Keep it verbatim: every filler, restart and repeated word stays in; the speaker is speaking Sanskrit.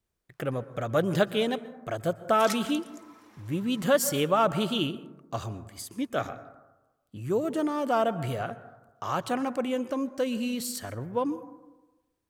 क्रमप्रबन्धकेन प्रदत्ताभिः विविधसेवाभिः अहं विस्मितः। योजनादारभ्य आचरणपर्यन्तं तैः सर्वम्